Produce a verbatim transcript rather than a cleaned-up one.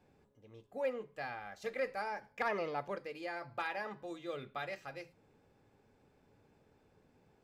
De mi cuenta secreta, Can en la portería, Varane Puyol, pareja de